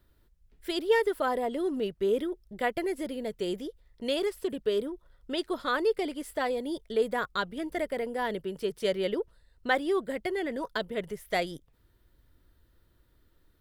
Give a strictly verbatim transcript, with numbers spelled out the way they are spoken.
ఫిర్యాదు ఫారాలు మీ పేరు, ఘటన జరిగిన తేదీ, నేరస్థుడి పేరు, మీకు హాని కలిగిస్తాయని లేదా అభ్యంతరకరంగా అనిపించే చర్యలు మరియు ఘటనలను అభ్యర్థిస్తాయి.